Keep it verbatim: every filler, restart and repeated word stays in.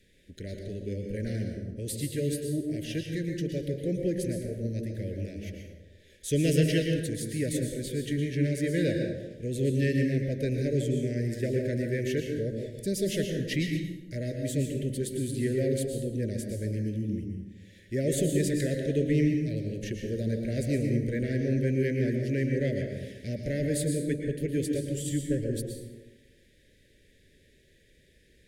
ku krátkodobého prenájmu, hostiteľstvu a všetkému, čo táto komplexná problematika obnáša. Som na začiatku cesty a som presvedčený, že nás je veľa. Rozhodne nemám patent na rozum a ani zďaleka neviem všetko. Chcem sa však učiť a rád by som túto cestu zdieľal s podobne nastavenými ľuďmi. Ja osobne sa krátkodobým, alebo lepšie povedané prázdninovým prenájmom venujem na Južnej Morave a práve som opäť potvrdil status Superhost